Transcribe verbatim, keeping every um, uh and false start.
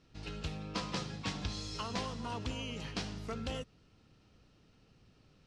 I'm on my way from